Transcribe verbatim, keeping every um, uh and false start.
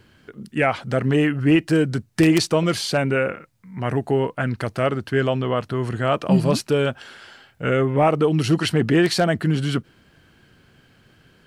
Ja, daarmee weten de tegenstanders, zijn de Marokko en Qatar, de twee landen waar het over gaat, alvast uh, uh, waar de onderzoekers mee bezig zijn en kunnen ze dus op